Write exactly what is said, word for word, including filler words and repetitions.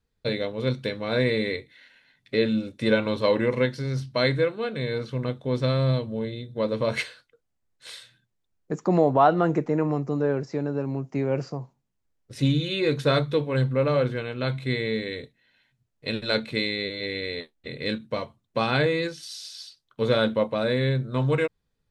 Digamos, el tema de el tiranosaurio Rex es Spider-Man es una cosa muy what the fuck. Es como Batman que tiene un montón de versiones del multiverso. Sí, exacto. Por ejemplo, la versión en la que en la que el papá es, o sea, el papá de no murió